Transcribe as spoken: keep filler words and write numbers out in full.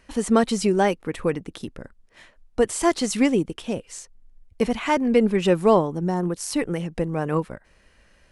"As much as you like," retorted the keeper. "But such is really the case. If it hadn't been for Gevrol, the man would certainly have been run over."